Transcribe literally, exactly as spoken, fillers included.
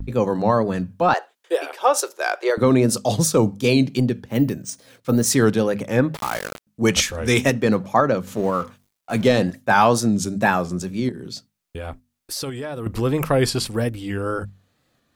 take over Morrowind, but yeah. because of that, the Argonians also gained independence from the Cyrodiilic Empire, which right. they had been a part of for, again, thousands and thousands of years. Yeah. So yeah, the Oblivion Crisis, Red Year,